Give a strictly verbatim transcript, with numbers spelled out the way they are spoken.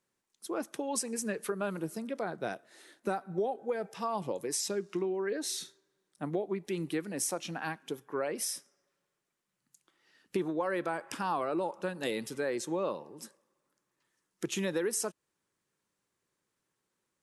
It's worth pausing, isn't it, for a moment to think about that. That what we're part of is so glorious, and what we've been given is such an act of grace. People worry about power a lot, don't they, in today's world? But you know, there is such